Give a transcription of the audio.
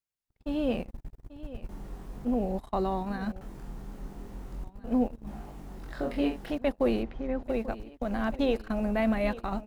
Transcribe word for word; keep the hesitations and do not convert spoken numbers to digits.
พี่พี่หนูขอร้องนะหนูคือพี่พี่ไปคุยพี่ไปคุยกับหัวหน้าพี่อีกครั้งหนึ่งได้ไหมอะคะ